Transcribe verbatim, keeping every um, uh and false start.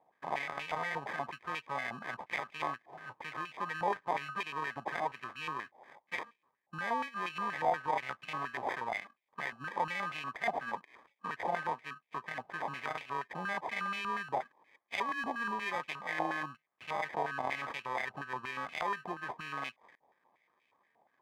Uh, I am concentrating on and actually, for the most part, you get a really good positive news. But no reviews large on the teenagers for that. Like, a managing compliment, which sounds like they're kind of pushing his ass for a tune-up on the movie, but I wouldn't give the movie like an old, trash old minus like a lot of people are doing. I would give this movie